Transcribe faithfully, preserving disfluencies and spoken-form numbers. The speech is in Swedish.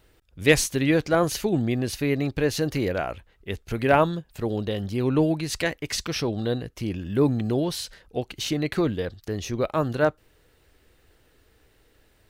Västergötlands fornminnesförening presenterar ett program från den geologiska exkursionen till Lugnås och Kinnekulle den tjugoandra